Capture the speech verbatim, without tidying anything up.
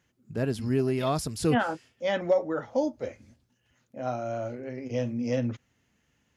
That is really awesome. So, yeah. And what we're hoping uh, in in